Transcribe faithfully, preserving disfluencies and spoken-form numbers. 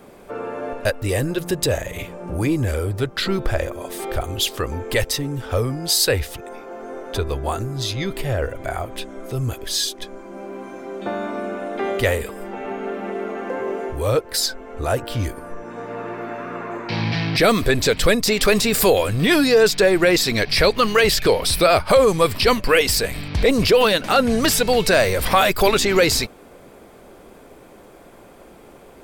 At the end of the day, we know the true payoff comes from getting home safely to the ones you care about the most. Gale works like you. Jump into twenty twenty-four New Year's Day racing at Cheltenham Racecourse, the home of jump racing. Enjoy an unmissable day of high-quality racing.